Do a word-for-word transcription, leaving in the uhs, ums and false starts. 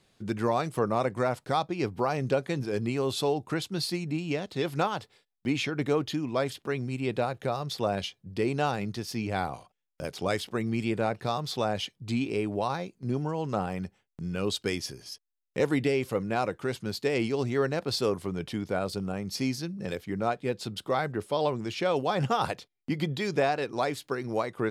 The drawing for an autographed copy of Brian Duncan's A Neo Soul Christmas C D yet? If not, be sure to go to lifespringmedia.com slash day nine to see how. That's lifespringmedia.com slash D-A-Y numeral nine, no spaces. Every day from now to Christmas Day, you'll hear an episode from the two thousand nine season, and if you're not yet subscribed or following the show, why not? You can do that at LifespringWhyChristmas.